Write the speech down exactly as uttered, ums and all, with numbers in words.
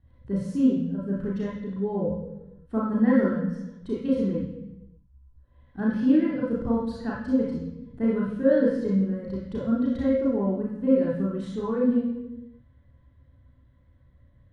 the C of the projected war, from the Netherlands to Italy. And hearing of the Pope's captivity, they were further stimulated to undertake the war with vigour for restoring him